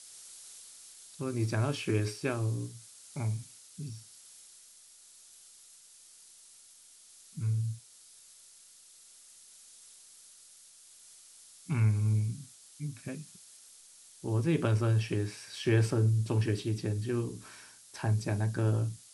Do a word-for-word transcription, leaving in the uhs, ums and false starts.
说你讲到学校，嗯，你嗯嗯，OK。我自己本身学学生中学期间就参加那个